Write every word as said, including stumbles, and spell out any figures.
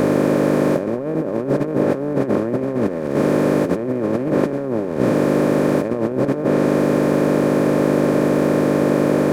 And when Elizabeth heard the greeting of Mary, the baby leaped in her womb. And Elizabeth